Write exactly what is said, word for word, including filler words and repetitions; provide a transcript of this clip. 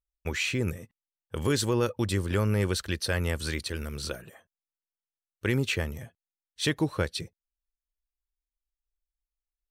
мужчины вызвало удивленные восклицания в зрительном зале. Примечание. Секухати.